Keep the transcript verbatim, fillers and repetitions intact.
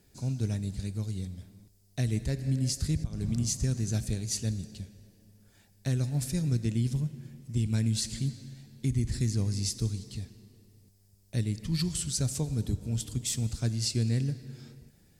compte de l'année grégorienne. Elle est administrée par le ministère des Affaires islamiques. Elle renferme des livres, des manuscrits et des trésors historiques. Elle est toujours sous sa forme de construction traditionnelle,